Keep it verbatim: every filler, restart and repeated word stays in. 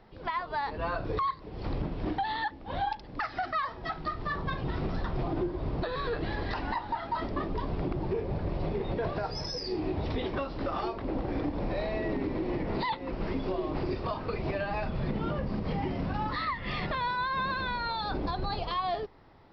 Baba. Speedo, stop. Hey, people. Oh, get out. Oh, shit. Oh. I'm like, uh.